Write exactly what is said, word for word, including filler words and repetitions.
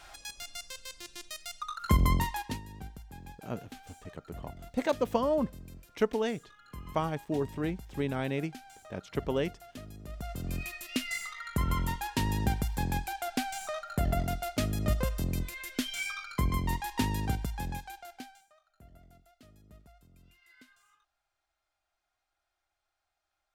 Uh, pick up the call. Pick up the phone. triple eight, five four three, three nine eight zero. That's triple eight.